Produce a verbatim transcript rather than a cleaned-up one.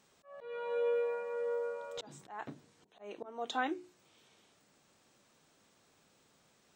Just that. Play it one more time.